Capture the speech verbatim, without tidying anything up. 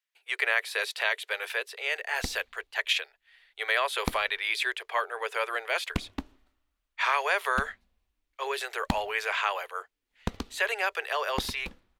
You can access tax benefits and asset protection. You may also find it easier to partner with other investors. However, oh, isn't there always a however? Setting up an L L C